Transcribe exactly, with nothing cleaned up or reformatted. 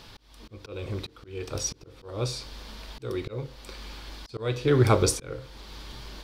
I'm telling him to create a sitter for us. There we go. So right here we have a sitter.